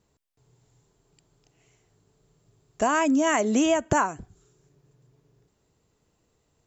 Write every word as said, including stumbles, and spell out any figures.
таня лето